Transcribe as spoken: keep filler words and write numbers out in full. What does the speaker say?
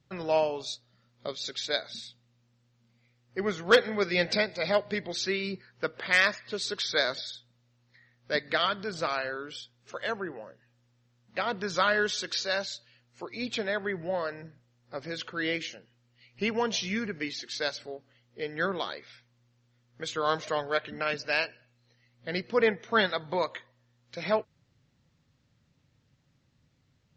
laws of success. It was written with the intent to help people see the path to success that God desires for everyone. God desires success for each and every one of His creation. He wants you to be successful in your life. Mister Armstrong recognized that, and he put in print a book to help